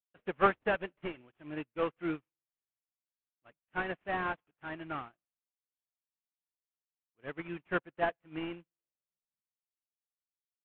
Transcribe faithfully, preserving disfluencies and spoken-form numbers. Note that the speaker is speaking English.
to verse seventeen, which I'm going to go through like kind of fast, but kind of not. Whatever you interpret that to mean,